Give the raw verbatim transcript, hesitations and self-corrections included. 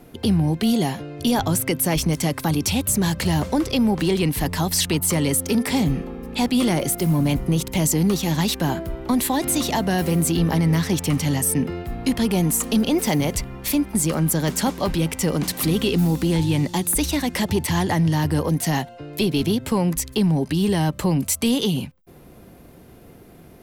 Immobile, Ihr ausgezeichneter Qualitätsmakler und Immobilienverkaufsspezialist in Köln. Herr Bieler ist im Moment nicht persönlich erreichbar und freut sich aber, wenn Sie ihm eine Nachricht hinterlassen. Übrigens, im Internet finden Sie unsere Top-Objekte und Pflegeimmobilien als sichere Kapitalanlage unter w w w punkt immobila punkt de.